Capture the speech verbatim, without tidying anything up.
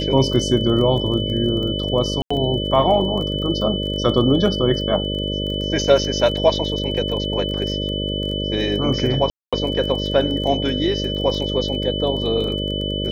Je pense que c'est de l'ordre du euh, trois cents par an, non? Un truc comme ça. C'est à toi de me dire, c'est toi l'expert. C'est ça, c'est ça. trois cent soixante-quatorze pour être précis. C'est, donc okay. C'est trois cent soixante-quatorze familles endeuillées, c'est trois cent soixante-quatorze... Euh,